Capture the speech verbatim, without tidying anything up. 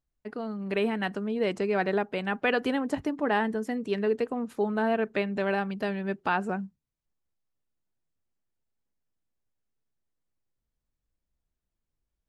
con Grey's Anatomy, de hecho que vale la pena, pero tiene muchas temporadas, entonces entiendo que te confundas de repente, ¿verdad? A mí también me pasa.